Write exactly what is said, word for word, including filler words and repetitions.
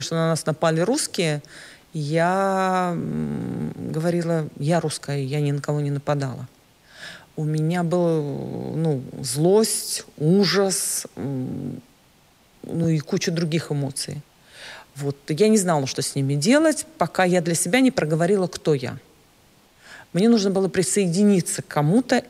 что на нас напали русские, я говорила, я русская, я ни на кого не нападала. У меня была ну, злость, ужас, ну и куча других эмоций. Вот. Я не знала, что с ними делать, пока я для себя не проговорила, кто я. Мне нужно было присоединиться к кому-то